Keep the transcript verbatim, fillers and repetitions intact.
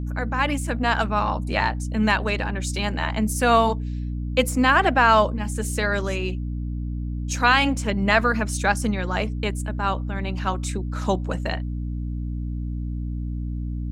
Our bodies have not evolved yet in that way to understand that. And so it's not about necessarily trying to never have stress in your life. It's about learning how to cope with it.